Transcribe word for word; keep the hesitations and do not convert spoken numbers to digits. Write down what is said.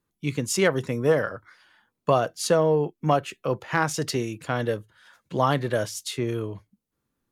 you can see everything there, but so much opacity kind of blinded us to